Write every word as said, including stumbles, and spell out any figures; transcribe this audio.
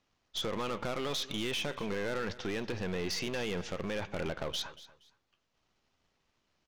Su hermano Carlos y ella congregaron estudiantes de medicina y enfermeras para la causa.